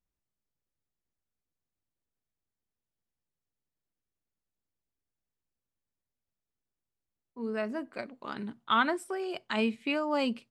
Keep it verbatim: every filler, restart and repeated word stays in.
Ooh, that's a good one. Honestly, I feel like